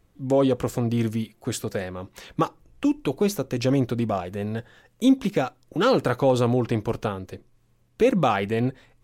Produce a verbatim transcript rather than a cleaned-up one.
voglio approfondirvi questo tema. Ma tutto questo atteggiamento di Biden implica un'altra cosa molto importante. Per Biden